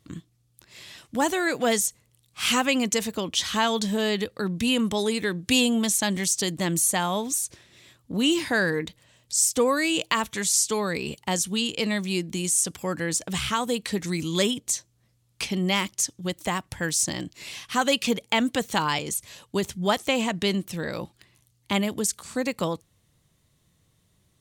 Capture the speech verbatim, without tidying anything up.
Whether it was having a difficult childhood or being bullied or being misunderstood themselves, we heard story after story as we interviewed these supporters of how they could relate, connect with that person, how they could empathize with what they had been through. And it was critical.